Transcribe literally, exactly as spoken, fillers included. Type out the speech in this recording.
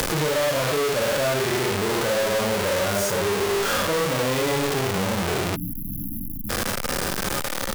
kujera માટે તાત્કાલિક રીતે દૂર કરાવવાનો પ્રયાસ કર્યો પણ મને